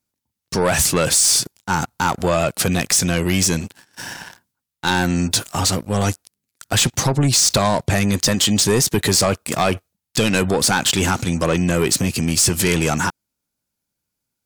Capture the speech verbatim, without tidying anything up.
breathless at, at work for next to no reason. And I was like, well, I I should probably start paying attention to this, because I, I don't know what's actually happening, but I know it's making me severely unhappy.